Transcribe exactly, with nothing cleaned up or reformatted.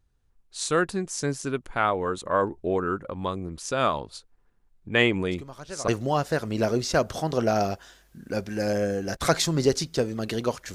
Certain sensitive powers are ordered among themselves, namely. Arrive moins à faire, mais il a réussi à prendre la, la, la, la traction médiatique qu'avait McGregor. Tu